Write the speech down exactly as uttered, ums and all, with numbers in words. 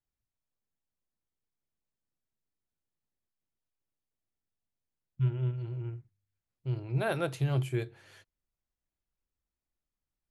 嗯嗯嗯嗯嗯，那那听上去。